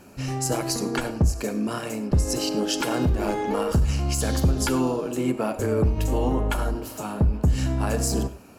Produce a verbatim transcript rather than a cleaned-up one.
Sagst du ganz gemein, dass ich nur Standard mach? Ich sag's mal so, lieber irgendwo anfangen als nur